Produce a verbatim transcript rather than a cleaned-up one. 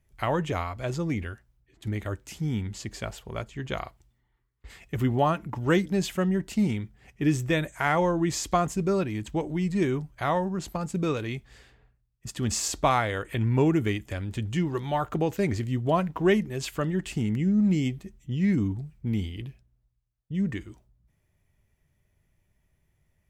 Our job as a leader is to make our team successful. That's your job. If we want greatness from your team, it is then our responsibility. It's what we do. Our responsibility is to inspire and motivate them to do remarkable things. If you want greatness from your team, you need, you need, you do